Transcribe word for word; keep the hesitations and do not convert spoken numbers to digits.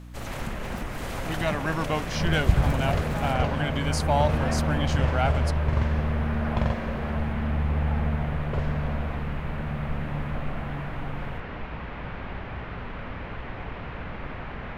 We've got a riverboat shootout coming up. Uh, we're going to do this fall for a spring issue of Rapids.